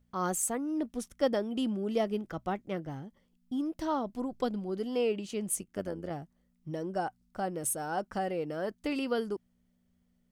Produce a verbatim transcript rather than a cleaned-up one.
ಆ ಸಣ್ ಪುಸ್ತಕದ್ ಅಂಗ್ಡಿ ಮೂಲ್ಯಾಗಿನ್ ಕಪಾಟ್ನ್ಯಾಗ ಇಂಥಾ ಅಪರೂಪದ್ ಮೊದಲ್ನೇ ಎಡಿಷನ್ ಸಿಕ್ಕದಂದ್ರ ನಂಗ ಕನಸ ಖರೆನ ತಿಳಿವಲ್ದು.